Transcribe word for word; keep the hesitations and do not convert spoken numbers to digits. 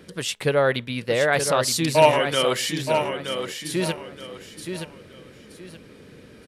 but she could already be there. I saw Susan. Oh no, she's oh no, she's Susan. Susan.